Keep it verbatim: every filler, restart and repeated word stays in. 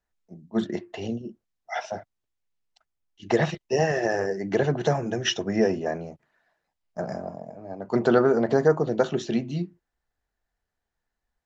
الجزء التاني تحفة. الجرافيك ده الجرافيك بتاعهم ده مش طبيعي يعني. انا انا كنت لابس، انا كده كده كنت داخله ثري دي.